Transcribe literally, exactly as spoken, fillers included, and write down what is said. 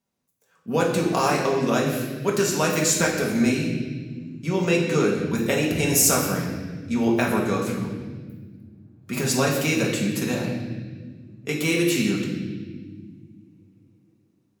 What do I owe life? What does life expect of me? You will make good with any pain and suffering you will ever go through. Because life gave that to you today. It gave it to you